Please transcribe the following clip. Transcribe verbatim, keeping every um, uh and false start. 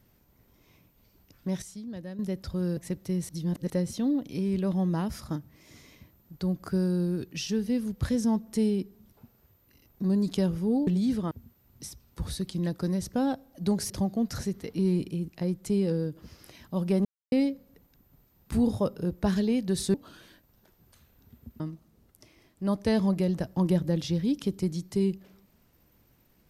Merci, Madame, d'être accepté cette invitation. Et Laurent Maffre. Donc, euh, je vais vous présenter Monique Hervaux, le livre, pour ceux qui ne la connaissent pas. Donc, cette rencontre est, est, a été euh, organisée pour euh, parler de ce Nanterre en guerre d'Algérie, qui est édité